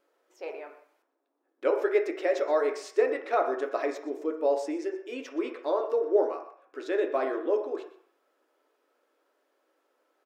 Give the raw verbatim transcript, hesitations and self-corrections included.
stadium. Don't forget to catch our extended coverage of the high school football season each week on The Warm-Up, presented by your local